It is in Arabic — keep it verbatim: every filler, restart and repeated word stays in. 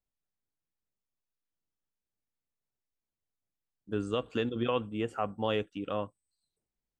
بالظبط، لانه بيقعد يسحب ميه كتير اه.